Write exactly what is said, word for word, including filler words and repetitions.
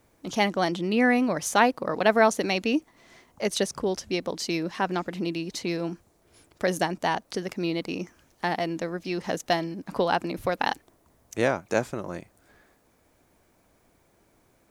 mechanical engineering or psych or whatever else it may be. It's just cool to be able to have an opportunity to present that to the community. Uh, and the review has been a cool avenue for that. Yeah, definitely.